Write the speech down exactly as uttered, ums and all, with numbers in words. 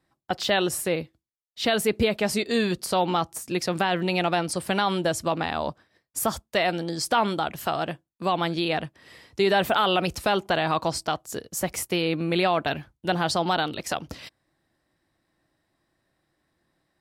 att Chelsea Chelsea pekas ju ut som att liksom värvningen av Enzo Fernandes var med och satte en ny standard för vad man ger. Det är ju därför alla mittfältare har kostat sextio miljarder den här sommaren liksom.